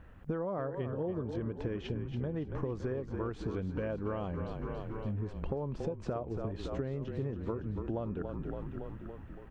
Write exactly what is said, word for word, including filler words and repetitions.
There are, in Oldham's imitation, many prosaic verses and bad rhymes, and his poem sets out with a strange inadvertent blunder.